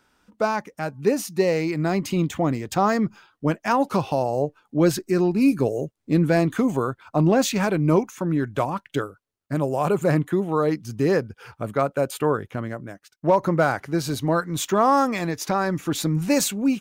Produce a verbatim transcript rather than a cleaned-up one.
Back at this day in nineteen twenty, a time when alcohol was illegal in Vancouver unless you had a note from your doctor. And a lot of Vancouverites did. I've got that story coming up next. Welcome back. This is Martin Strong, and it's time for some This Week